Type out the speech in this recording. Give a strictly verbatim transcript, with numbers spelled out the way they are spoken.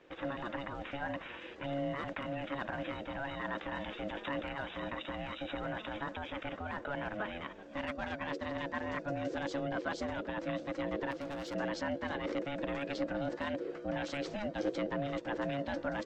Insomma, la precaución eh, también se aprovecha de tener en la nacional trescientos treinta y dos en Rastrerías y según nuestros datos se circula con normalidad. Te recuerdo que a las tres de la tarde da comienzo la segunda fase de la Operación Especial de Tráfico de Semana Santa. La D G T prevé que se produzcan unos seiscientos ochenta mil desplazamientos por las